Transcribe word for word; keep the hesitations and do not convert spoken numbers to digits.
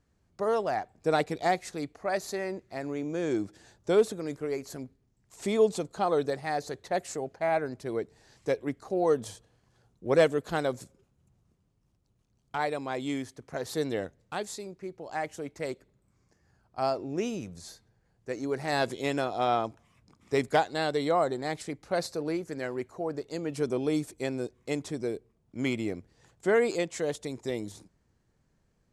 burlap that I could actually press in and remove. Those are going to create some fields of color that has a textural pattern to it that records whatever kind of item I use to press in there. I've seen people actually take uh, leaves that you would have in a, uh, they've gotten out of their yard and actually press the leaf in there and record the image of the leaf in the, into the medium. Very interesting things.